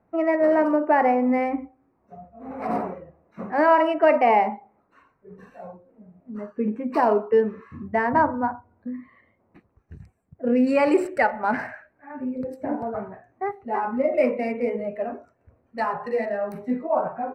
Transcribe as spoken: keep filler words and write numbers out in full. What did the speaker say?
ഇങ്ങനെയല്ലല്ലോ അമ്മ പറയുന്നേ. അത് ഉറങ്ങിക്കോട്ടെ, പിടിച്ച് ചവിട്ടും. ഇതാണ് അമ്മ, റിയലിസ്റ്റ് അമ്മ. റിയലിസ്റ്റ് അമ്മ തന്നെ. രാവിലെ ലേറ്റ് ആയിട്ട് എഴുന്നേക്കണം, രാത്രി ഉച്ചക്ക് ഉറക്കം,